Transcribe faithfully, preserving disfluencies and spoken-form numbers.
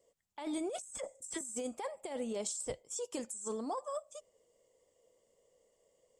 Allen-is ttezzint am teryact, tikkelt ẓelmeḍ,